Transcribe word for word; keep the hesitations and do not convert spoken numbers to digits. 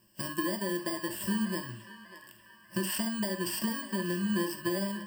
and the other by the free woman. The son by the slave woman was born